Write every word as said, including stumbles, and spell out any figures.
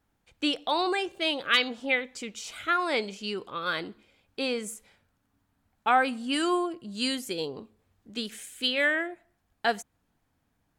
The only thing I'm here to challenge you on is, are you using the fear of